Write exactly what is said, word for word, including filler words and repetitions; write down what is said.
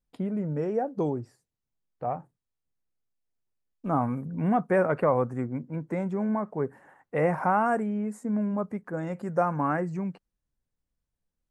quilo e meio a dois, tá? Não, uma pedra. Aqui, ó, Rodrigo, entende uma coisa. É raríssimo uma picanha que dá mais de um quilo.